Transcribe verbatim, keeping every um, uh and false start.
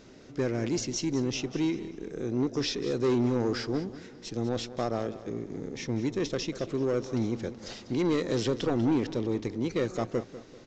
Pe realistii cili në Shqipëri nuk është edhe I njohur shumë, sidomos para shumë vitesh, tash ka filluar të njihet. Limi e zotron mirë këtë lloj teknike, ka për